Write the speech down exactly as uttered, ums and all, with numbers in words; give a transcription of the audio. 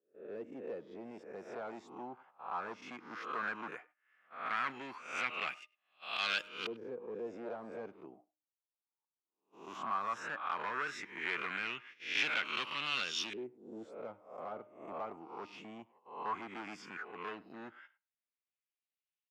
Letíte z jiných specialistů a lepší už to nebude. Pán Bůh zaplať, ale dobře odezírám žertu. Usmála se a Bauer si uvědomil, že tak dokonalé zuby, ústa, tvar i barvu očí, pohyby lidských oblouků